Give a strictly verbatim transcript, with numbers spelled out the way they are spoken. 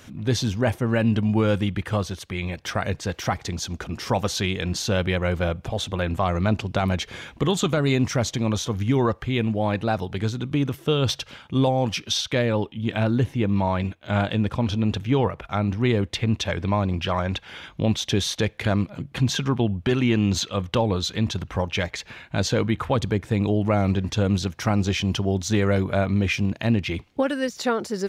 this is referendum worthy because it's being attra- it's attracting some controversy in Serbia over possible environmental damage, but also very interesting on a sort of European-wide level because it would be the first large-scale uh, lithium mine uh, in the continent of Europe, and Rio Tinto, the mining giant, wants to stick um, considerable billions of dollars into the project, uh, so it would be quite a big thing all round in terms of transition towards zero uh, emission energy. What are the chances of